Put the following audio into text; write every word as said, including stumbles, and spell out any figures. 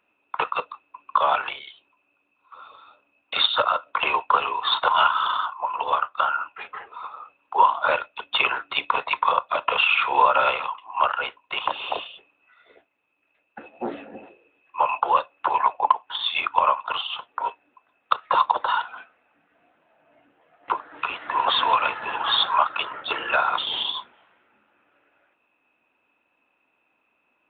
dekat kali. Di saat beliau baru setengah mengeluarkan buang air kecil, tiba-tiba ada suara yang merintih, membuat bulu kuduk si orang tersebut ketakutan. Begitu suara itu semakin jelas,